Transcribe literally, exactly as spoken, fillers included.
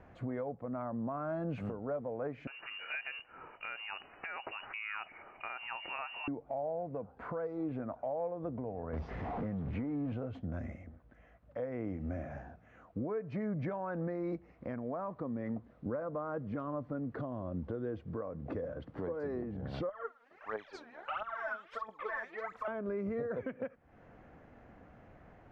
We open our minds mm. for revelation to all the praise and all of the glory in Jesus' name. Amen. Would you join me in welcoming Rabbi Jonathan Cahn to this broadcast? Great praise, to sir. Great to I am so glad you're finally here.